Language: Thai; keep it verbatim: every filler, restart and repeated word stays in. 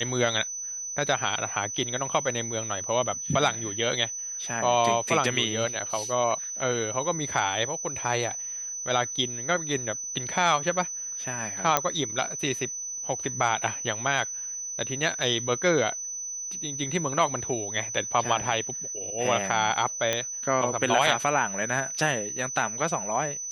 ในเมืองอ่ะถ้าจะหาหากินก็ต้องเข้าไปในเมืองหน่อยเพราะว่าแบบฝใช่รั่งอยู่เยอะไงใช่พอถึงฝรั่งถึงจะมีอยู่เยอะเนี่ยเขาก็เออเขาก็มีขายเพราะคนไทยอ่ะเวลากินก็กินแบบกินข้าวใช่ปะใช่ครับข้าวก็อิ่มละสี่สิบหกสิบบาทอะอย่างมากแต่ทีเนี้ยไอ้เบอร์เกอร์อะจริงๆที่เมืองนอกมันถูกไงแต่พอใช่มาไทยปุ๊บโอ้โหแพราคางอัพไปก็สองสามเป็นราคาฝร้อยอะรั่งเลยนะฮะใช่ยังต่ำก็สองร้อย